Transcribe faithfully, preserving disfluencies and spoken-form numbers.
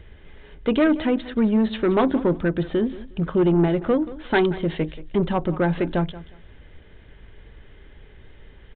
Daguerreotypes were used for multiple purposes, including medical, scientific, and topographic documents.